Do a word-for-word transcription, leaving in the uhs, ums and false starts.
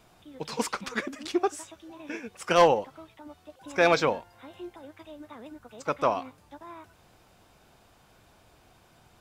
落とすことができます。使おう。使いましょう。使ったわ。